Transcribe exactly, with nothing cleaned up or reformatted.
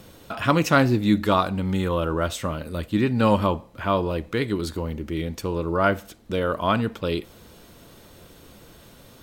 How many times have you gotten a meal at a restaurant? Like you didn't know how, how like big it was going to be until it arrived there on your plate.